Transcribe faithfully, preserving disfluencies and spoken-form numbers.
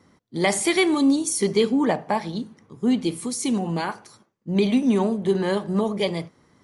La cérémonie se déroule à Paris, rue des Fossés-Montmartre, mais l'union demeure morganatique.